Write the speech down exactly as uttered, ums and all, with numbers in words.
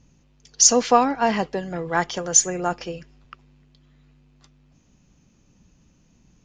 So far I had been miraculously lucky.